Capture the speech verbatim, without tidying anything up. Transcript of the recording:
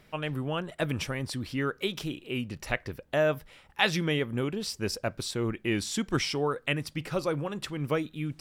Hello everyone, Evan Transu here, aka Detective Ev. As you may have noticed, this episode is super short, and it's because I wanted to invite you